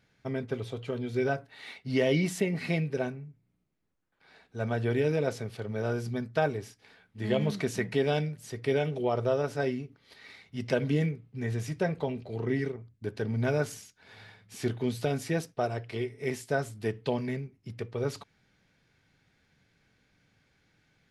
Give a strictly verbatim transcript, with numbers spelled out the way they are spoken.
los ocho años de edad. Y ahí se engendran la mayoría de las enfermedades mentales. Digamos que se Mm, quedan, se quedan guardadas ahí y también necesitan concurrir determinadas circunstancias para que éstas detonen y te puedas